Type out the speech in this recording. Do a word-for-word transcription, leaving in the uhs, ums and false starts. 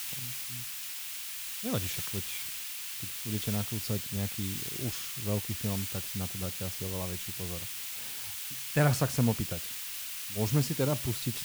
Nevadí, však veď keď budete nakrúcať nejaký už veľký film, tak si na to dáte asi oveľa väčší pozor. Teraz sa chcem opýtať. Môžeme si teda pustiť